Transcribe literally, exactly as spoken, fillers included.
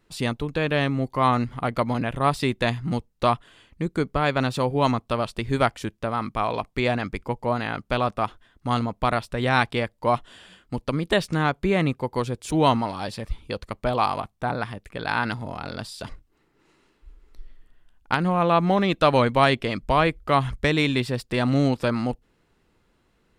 asiantuntijoiden mukaan aikamoinen rasite, mutta nykypäivänä se on huomattavasti hyväksyttävämpää olla pienempi kokoinen ja pelata maailman parasta jääkiekkoa. Mutta mites nämä pienikokoiset suomalaiset, jotka pelaavat tällä hetkellä N H L:ssä? N H L on monin tavoin vaikein paikka, pelillisesti ja muuten, mutta